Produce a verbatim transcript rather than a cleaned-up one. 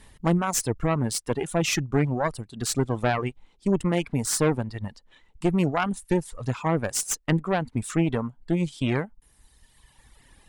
My master promised that if I should bring water to this little valley, he would make me a servant in it, give me one-fifth of the harvests, and grant me freedom. Do you hear?"